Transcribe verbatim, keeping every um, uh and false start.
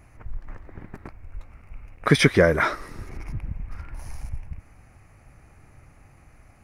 Küçük yayla.